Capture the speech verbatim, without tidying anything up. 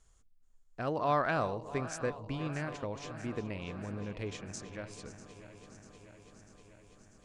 L R L thinks that B natural should be the name when the notation suggests it.